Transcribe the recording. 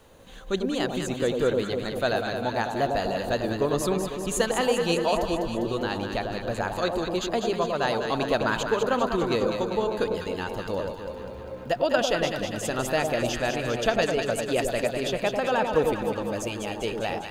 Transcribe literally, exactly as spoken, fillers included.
hogy milyen fizikai törvényeknek felel meg magát lepellel fedő gonoszunk, hiszen eléggé ad-hoc módon állítják meg bezárt ajtók és egyéb akadályok, amiket máskor dramaturgiai okokból könnyedén áthatol. De oda se neki, hiszen azt el kell ismerni, hogy Chavez-ék az ijesztegetéseket legalább profi módon vezényelték le.